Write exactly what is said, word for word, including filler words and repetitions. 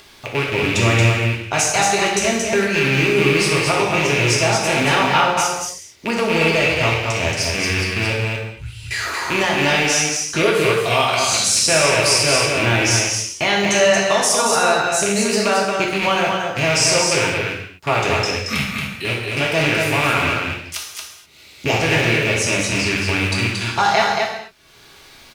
We'll be joining us after the ten thirty news. Republicans in Wisconsin now out with a way to help Texas. Isn't that nice? Good for us. So, so nice. And uh, also uh, some news about if you want to have a solar project. Yep. Like on your farm. Yeah, they're going to do that same thing for you too. Uh,